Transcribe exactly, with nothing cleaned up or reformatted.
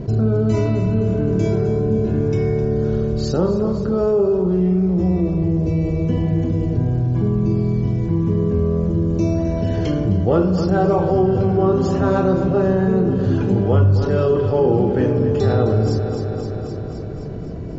Someone's going home. Once had a home, once had a plan, once held hope in callousness.